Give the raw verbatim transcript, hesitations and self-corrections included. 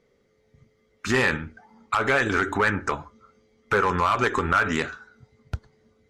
Bien, haga el recuento, pero no hable con nadie.